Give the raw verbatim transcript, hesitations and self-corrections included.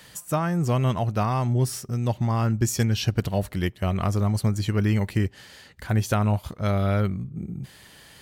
sein, sondern auch da muss nochmal ein bisschen eine Schippe draufgelegt werden. Also da muss man sich überlegen, okay, kann ich da noch äh,